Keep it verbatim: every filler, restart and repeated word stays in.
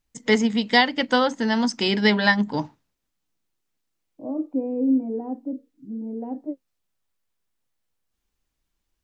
Especificar que todos tenemos que ir de blanco. Ok, me late, me late